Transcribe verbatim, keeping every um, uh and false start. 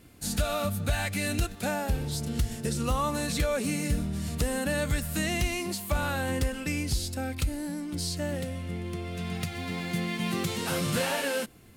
Stuff back in the past. As long as you're here, then everything's fine. At least I can say I'm better.